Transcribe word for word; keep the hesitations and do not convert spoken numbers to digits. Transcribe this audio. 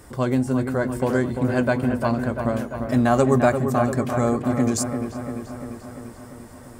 Plugins in the correct folder, you can head back into Final Cut Pro. And now that we're back in Final Cut Pro, you can just